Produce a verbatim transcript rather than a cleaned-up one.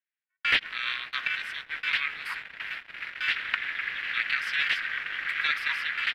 accessible.